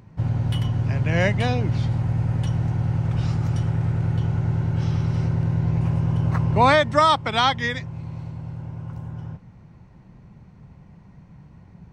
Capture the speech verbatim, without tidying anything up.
And there it goes. Go ahead, drop it, I'll get it.